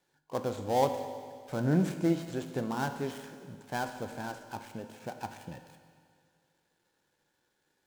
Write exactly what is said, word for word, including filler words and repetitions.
Gottes Wort vernünftig, systematisch, Vers für Vers, Abschnitt für Abschnitt.